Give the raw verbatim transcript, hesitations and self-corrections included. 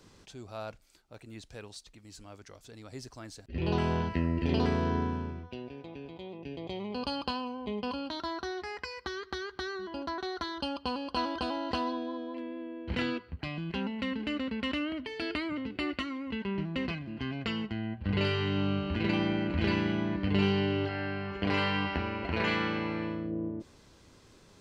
too hard, I can use pedals to give me some overdrive. So anyway, here's a clean sound.